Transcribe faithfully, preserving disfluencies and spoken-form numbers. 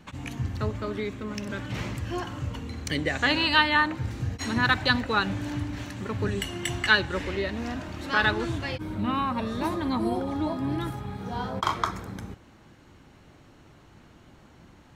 Tahu-tahu itu menyerap. Hindi ako. Kaya nga yan. Masarap yung kuwan. Broccoli. Ay, broccoli ano yan? Asparagus. Na, hala, nangahulog na.